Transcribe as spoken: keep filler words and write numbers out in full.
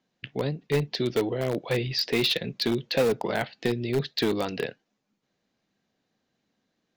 went into the railway station to telegraph the news to London.